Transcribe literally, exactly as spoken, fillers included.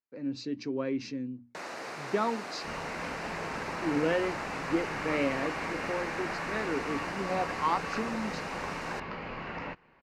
in a situation, don't let it get bad before it gets better. If you have options,